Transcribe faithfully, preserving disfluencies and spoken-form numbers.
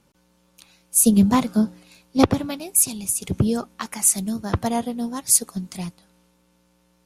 Sin embargo, la permanencia le sirvió a Casanova para renovar su contrato.